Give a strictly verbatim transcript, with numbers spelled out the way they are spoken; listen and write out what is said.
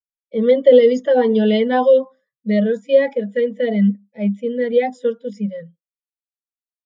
Hemen telebista baino lehenago Berroziak ertzaintzaren aitzindariak sortu ziren.